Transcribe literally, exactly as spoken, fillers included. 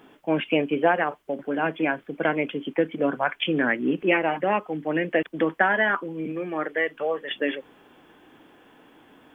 conștientizarea populației asupra necesităților vaccinării, iar a doua componentă, dotarea unui număr de douăzeci de jucători.